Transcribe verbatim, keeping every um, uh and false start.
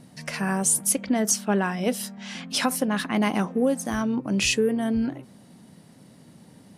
Podcast Signals for Life. Ich hoffe, nach einer erholsamen und schönen